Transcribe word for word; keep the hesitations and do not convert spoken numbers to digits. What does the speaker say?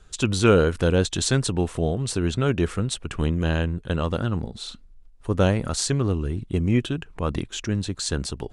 Just observe that as to sensible forms there is no difference between man and other animals, for they are similarly immuted by the extrinsic sensible.